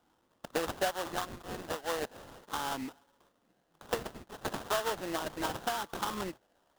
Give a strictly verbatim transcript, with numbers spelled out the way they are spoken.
There's several young men that were um, facing different struggles in life, and I saw a common